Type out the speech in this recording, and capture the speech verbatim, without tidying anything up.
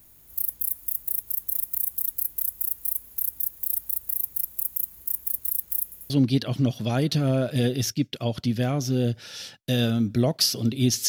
Geht auch noch weiter. Es gibt auch diverse äh, Blogs und E S